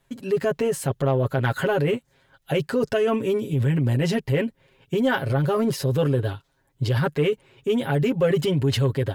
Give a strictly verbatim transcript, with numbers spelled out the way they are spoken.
ᱵᱟᱹᱲᱤᱡ ᱞᱮᱠᱟᱛᱮ ᱥᱟᱯᱲᱟᱣ ᱟᱠᱟᱱ ᱟᱠᱷᱲᱟᱨᱮ ᱟᱹᱭᱠᱟᱹᱣ ᱛᱟᱭᱚᱢ ᱤᱧ ᱤᱵᱷᱮᱱᱴ ᱢᱚᱱᱮᱡᱟᱨ ᱴᱷᱮᱱ ᱤᱧᱟᱹᱜ ᱨᱟᱸᱜᱟᱣᱤᱧ ᱥᱚᱫᱚᱨ ᱞᱮᱫᱟ ᱡᱟᱦᱟᱸᱛᱮ ᱤᱧ ᱟᱹᱰᱤ ᱵᱟᱹᱲᱤᱡᱤᱧ ᱵᱩᱡᱷᱟᱹᱣ ᱠᱮᱫᱟ ᱾